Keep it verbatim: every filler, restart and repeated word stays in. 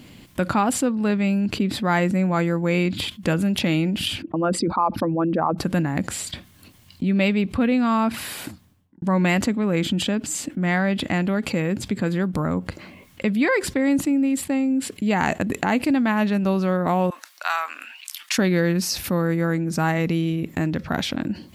The cost of living keeps rising while your wage doesn't change unless you hop from one job to the next. You may be putting off romantic relationships, marriage, and or kids because you're broke. If you're experiencing these things, yeah, I can imagine those are all um, triggers for your anxiety and depression.